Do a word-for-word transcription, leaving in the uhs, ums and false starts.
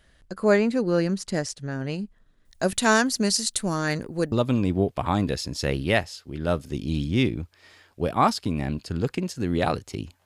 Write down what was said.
According to William's testimony, of times Missus Twine would lovingly walk behind us and say, yes, we love the E U, we're asking them to look into the reality